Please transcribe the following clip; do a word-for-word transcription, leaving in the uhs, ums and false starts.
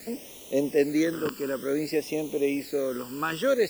entendiendo que la provincia siempre hizo los mayores